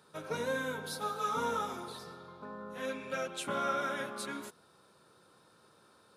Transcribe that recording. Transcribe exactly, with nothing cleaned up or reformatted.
A glimpse of us, and I tried to